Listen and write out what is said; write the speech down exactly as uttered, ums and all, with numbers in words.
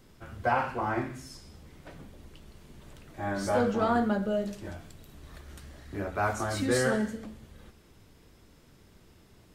back lines. And Still back drawing line. my bud. Yeah. Yeah, back lines there. Slanted.